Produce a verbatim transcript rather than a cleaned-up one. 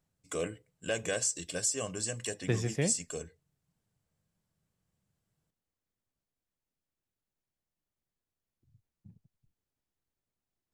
Piscicole, l'Agace est classée en deuxième catégorie piscicole.